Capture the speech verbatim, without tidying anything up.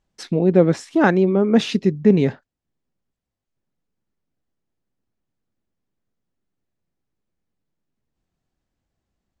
اسمه ايه ده، بس يعني ما مشيت الدنيا.